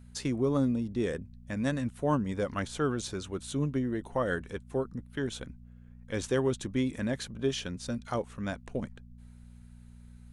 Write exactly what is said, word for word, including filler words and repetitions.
He willingly did, and then informed me that my services would soon be required at Fort McPherson, as there was to be an expedition sent out from that point.